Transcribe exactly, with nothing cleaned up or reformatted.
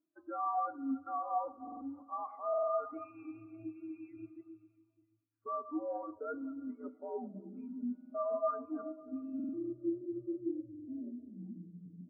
جعلناهم أحاديث فبعدا لقوم لا يؤمنون.